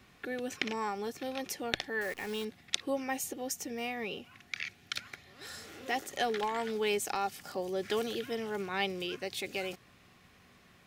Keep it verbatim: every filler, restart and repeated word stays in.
Agree with Mom. Let's move into a herd. I mean, who am I supposed to marry? That's a long ways off, Cola. Don't even remind me that you're getting...